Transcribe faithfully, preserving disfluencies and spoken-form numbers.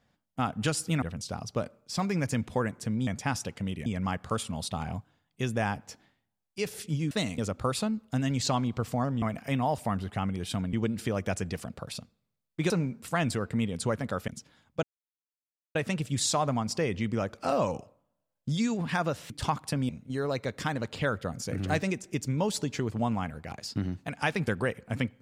Uh, just, you know, different styles. But something that's important to me, fantastic comedian, and my personal style, is that if you think as a person and then you saw me perform, you know, in, in all forms of comedy, there's so many, you wouldn't feel like that's a different person. Because some friends who are comedians who I think are fans. But I think if you saw them on stage, you'd be like, oh, you have a th- talk to me. You're like a kind of a character on stage. Mm-hmm. I think it's it's mostly true with one-liner guys. Mm-hmm. And I think they're great. I think